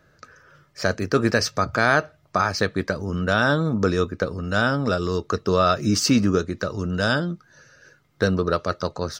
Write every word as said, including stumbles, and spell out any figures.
Saat itu kita sepakat, Pak Asep kita undang, beliau kita undang, lalu Ketua I S I juga kita undang, dan beberapa tokoh